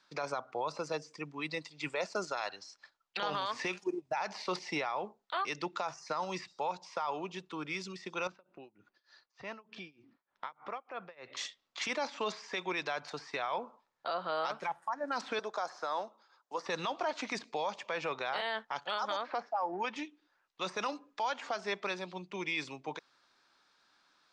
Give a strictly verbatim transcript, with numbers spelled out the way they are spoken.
das apostas é distribuído entre diversas áreas, como uhum. seguridade social, uhum. educação, esporte, saúde, turismo e segurança pública. Sendo que a própria Bet tira a sua seguridade social, uhum. atrapalha na sua educação, você não pratica esporte para jogar, é. acaba uhum. com a sua saúde, você não pode fazer, por exemplo, um turismo, porque